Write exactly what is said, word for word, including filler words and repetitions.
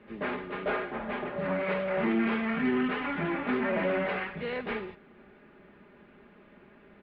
Debbie.